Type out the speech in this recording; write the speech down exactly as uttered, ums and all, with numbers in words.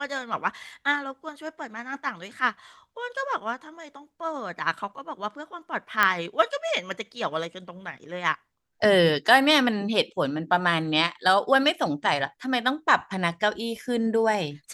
ก็เดินบอกว่าอารบกวนช่วยเปิดม่านหน้าต่างด้วยค่ะอ้วนก็บอกว่าทำไมต้องเปิดอะเขาก็บอกว่าเพื่อความปลอดภัยอ้วนก็ไม่เห็นมันจะเกี่ยวอะไรกันตรงไหนเลยอะเออก็เนี่ยมันเหตุผลมันประมาณเนี้ยแล้วอ้วนไม่สงสัยหรอกทำไมต้องปรับพนักเก้าอี้ขึ้นด้วย